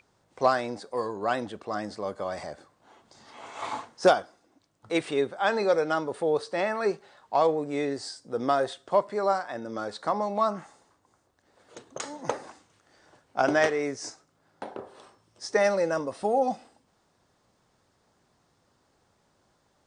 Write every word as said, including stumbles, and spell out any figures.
planes or a range of planes like I have. So if you've only got a number four Stanley, I will use the most popular and the most common one, and that is Stanley number four.